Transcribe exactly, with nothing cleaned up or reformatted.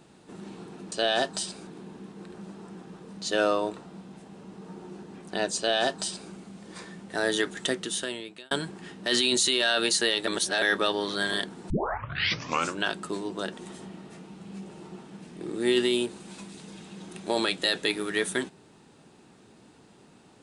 that. So that's that. Now there's your protective side of your gun. As you can see, obviously I got my air bubbles in it. Kind of not cool, but it really won't make that big of a difference.